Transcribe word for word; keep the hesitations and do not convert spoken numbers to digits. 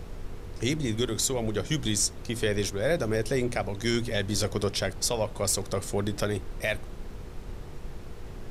A hibrid görög szó amúgy a hybris kifejezésből ered, amelyet leginkább a gőg, elbizakodottság szavakkal szoktak fordítani. Er